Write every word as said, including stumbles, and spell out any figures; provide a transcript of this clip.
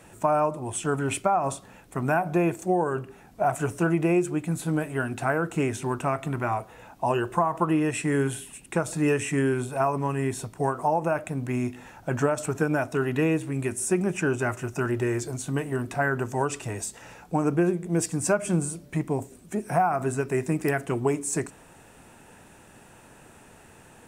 filed will serve your spouse. From that day forward, after thirty days, we can submit your entire case. So we're talking about all your property issues, custody issues, alimony support, all that can be addressed within that thirty days. We can get signatures after thirty days and submit your entire divorce case. One of the big misconceptions people have is that they think they have to wait six